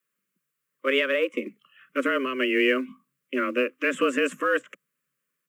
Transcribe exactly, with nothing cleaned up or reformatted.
What do you have at eighteen? That's right, Mama Yu-Yu. You know, th this was his first...